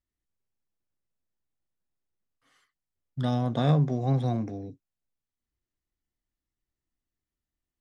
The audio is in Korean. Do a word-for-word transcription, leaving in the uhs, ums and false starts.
나, 나야 뭐 항상 뭐